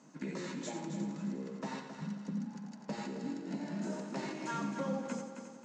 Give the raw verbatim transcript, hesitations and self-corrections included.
I'm broke.